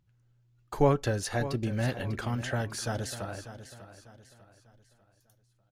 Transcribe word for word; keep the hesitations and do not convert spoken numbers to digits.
Quotas had to be met and contracts satisfied.